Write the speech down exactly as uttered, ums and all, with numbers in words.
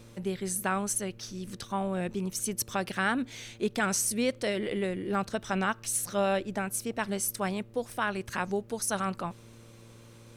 des résidences qui voudront euh, bénéficier du programme et qu'ensuite, euh, le, l'entrepreneur qui sera identifié par le citoyen pour faire les travaux, pour se rendre compte